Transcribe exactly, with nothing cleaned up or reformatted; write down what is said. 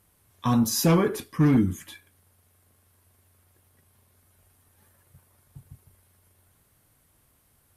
And so it proved.